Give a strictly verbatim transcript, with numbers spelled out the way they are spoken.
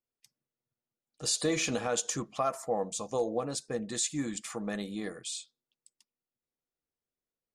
The station has two platforms, although one has been disused for many years.